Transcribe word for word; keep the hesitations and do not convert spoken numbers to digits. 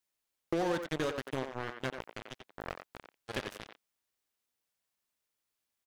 Or it's going to be like a